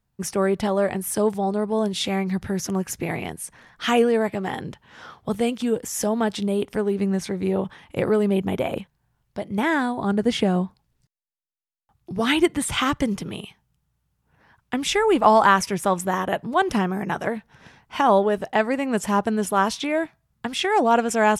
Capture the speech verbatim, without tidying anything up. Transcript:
storyteller and so vulnerable in sharing her personal experience. Highly recommend. Well, thank you so much, Nate, for leaving this review. It really made my day. But now, on to the show. Why did this happen to me? I'm sure we've all asked ourselves that at one time or another. Hell, with everything that's happened this last year, I'm sure a lot of us are asking